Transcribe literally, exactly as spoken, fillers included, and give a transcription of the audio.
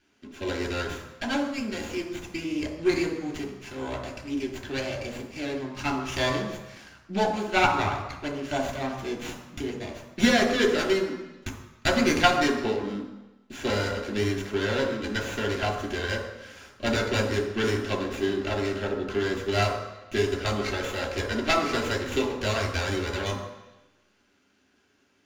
follow you there. Another thing that seems to be really important for a comedian's career is appearing on panel shows. What was that like when you first started doing this? Yeah, good. I mean, I think it can be important for a comedian's career. I don't think they necessarily have to do it. I know plenty of brilliant comics who having incredible careers without doing the panel show circuit. And the panel show circuit is sort of dying now anyway. There aren't